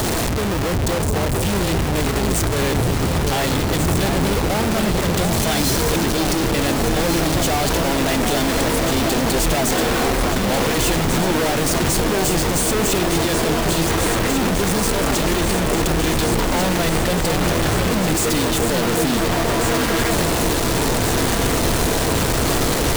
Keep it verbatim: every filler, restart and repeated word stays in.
When vector for fueling negative squared highly inflammable organic atom finds suitability in an already charged online climate of heat and disaster. Operation Blue Virus exposes the social media companies in the business of generating contaminated online content in exchange for the feed.